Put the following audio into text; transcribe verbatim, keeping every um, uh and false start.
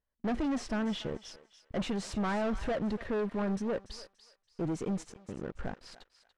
Nothing astonishes, and should a smile threaten to curve one's lips, it is instantly repressed.